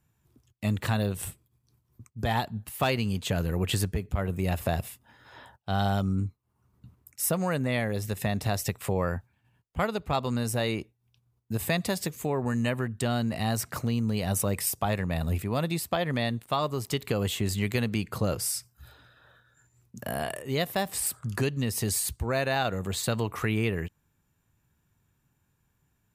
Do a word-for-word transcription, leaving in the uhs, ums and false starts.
and kind of bat fighting each other, which is a big part of the F F. Um, somewhere in there is the Fantastic Four. Part of the problem is I, the Fantastic Four were never done as cleanly as like Spider-Man. Like if you want to do Spider-Man, follow those Ditko issues and you're going to be close. Uh, the F F's goodness is spread out over several creators.